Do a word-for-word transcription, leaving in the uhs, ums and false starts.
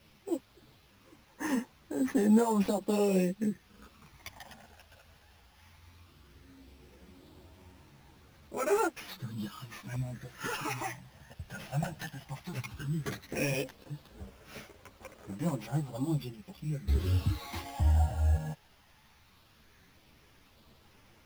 C'est énorme, Charles, ouais. Voilà. Je te dire, vraiment, t'as vraiment peut-être un sporteur à ta vie. Ouais. Bien, on dirait vraiment que j'ai du Portugal.